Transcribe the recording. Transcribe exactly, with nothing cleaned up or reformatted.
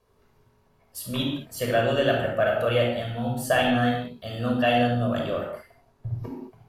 Smith se graduó de la preparatoria en Mount Sinai en Long Island, Nueva York.